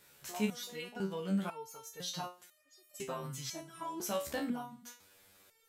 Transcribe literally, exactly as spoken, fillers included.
Die Illustrator wollen raus aus der Stadt. Sie bauen sich ein Haus auf dem Land.